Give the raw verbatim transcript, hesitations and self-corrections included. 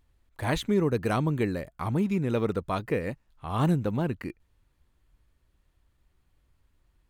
காஷ்மீரோட கிராமங்கள்ல அமைதி நிலவரத பாக்க ஆனந்தமா இருக்கு.